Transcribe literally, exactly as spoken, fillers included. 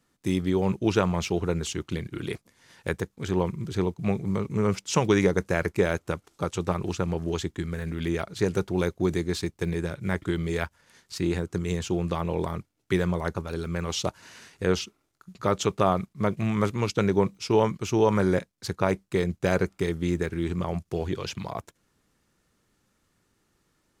tiiviy on useamman suhdannesyklin yli. Että silloin, silloin se on kuitenkin aika tärkeää, että katsotaan useamman vuosikymmenen yli ja sieltä tulee kuitenkin sitten niitä näkymiä siihen, että mihin suuntaan ollaan pidemmällä aikavälillä menossa. Ja jos katsotaan, mä, mä muistan niin kuin Suomelle se kaikkein tärkein viiteryhmä on Pohjoismaat.